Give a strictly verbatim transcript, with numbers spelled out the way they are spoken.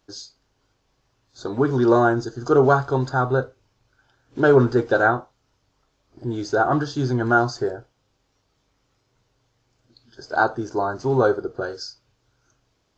some wiggly lines. If you've got a Wacom tablet, you may want to dig that out and use that. I'm just using a mouse here. Just add these lines all over the place.